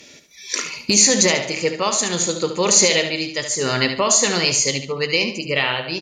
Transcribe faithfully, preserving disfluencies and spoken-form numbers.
I soggetti che possono sottoporsi a riabilitazione possono essere ipovedenti gravi